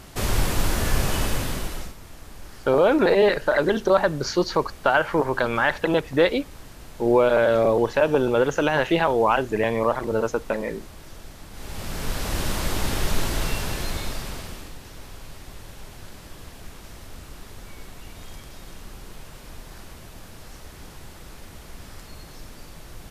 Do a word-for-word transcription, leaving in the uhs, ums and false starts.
المهم ايه، فقابلت واحد بالصدفه كنت عارفه، كان معايا في تانية ابتدائي و... وساب المدرسه اللي احنا فيها وعزل يعني، وراح المدرسه التانية دي.